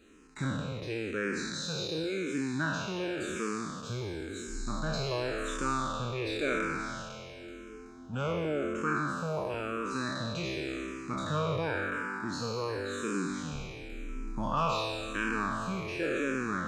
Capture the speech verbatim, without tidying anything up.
No twist there, but color is the right solution for us and our future.